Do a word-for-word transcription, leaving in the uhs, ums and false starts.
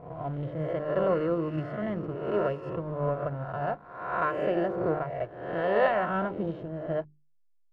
omni center ஒரு யூபிஸ்ல எனக்கு white stone work பண்ணிருக்காங்க. பேக் சைடுல ஸ்கூல் பேக் நல்ல அழகான ஃபினிஷிங்ஸ்